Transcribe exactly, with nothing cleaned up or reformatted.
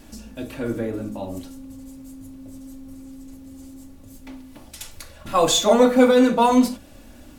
a covalent bond. How strong a covalent bond?